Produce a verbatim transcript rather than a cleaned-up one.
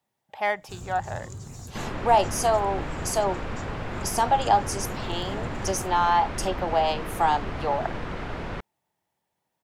compared to your hurt. Right. So so somebody else's pain does not take away from your.